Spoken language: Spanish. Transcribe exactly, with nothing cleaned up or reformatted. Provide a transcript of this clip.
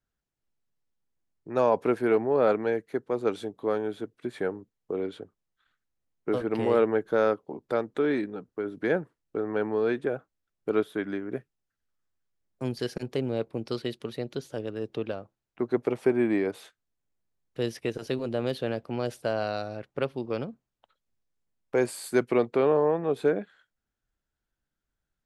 No, prefiero mudarme que pasar cinco años en prisión, por eso. Prefiero Ok. mudarme cada cu- tanto y no, pues bien, pues me mudé ya, pero estoy libre. Un sesenta y nueve punto seis por ciento está de tu lado. ¿Tú qué preferirías? Pues que esa segunda me suena como a estar prófugo, ¿no? Pues de pronto no, no sé.